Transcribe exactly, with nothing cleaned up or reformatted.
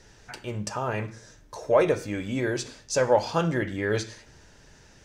in time, quite a few years, several hundred years.